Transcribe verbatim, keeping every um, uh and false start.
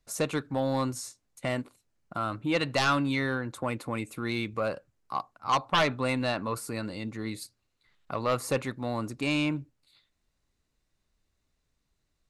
Cedric Mullins, tenth. Um, he had a down year in twenty twenty-three, but I'll, I'll probably blame that mostly on the injuries. I love Cedric Mullins' game.